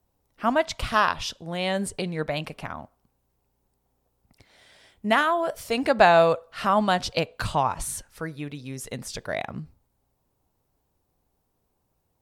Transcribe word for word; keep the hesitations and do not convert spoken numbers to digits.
How much cash lands in your bank account? Now think about how much it costs for you to use Instagram.